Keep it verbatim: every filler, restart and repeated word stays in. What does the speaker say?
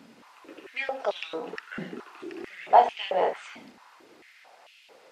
Milkom. Bastante.